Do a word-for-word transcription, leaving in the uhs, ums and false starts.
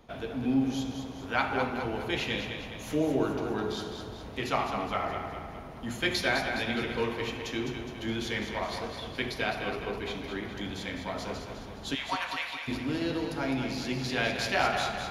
that moves that one coefficient forward towards its optimal value. You fix that, and then you go to coefficient two, do the same process. Fix that, go to coefficient three, do the same process. So you want to take these little tiny zigzag steps